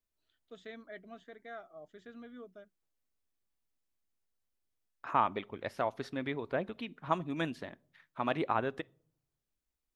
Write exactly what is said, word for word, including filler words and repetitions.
तो same atmosphere क्या offices में भी होता है? हाँ बिल्कुल, ऐसा ऑफिस में भी होता है, क्योंकि हम ह्यूमंस हैं, हमारी आदतें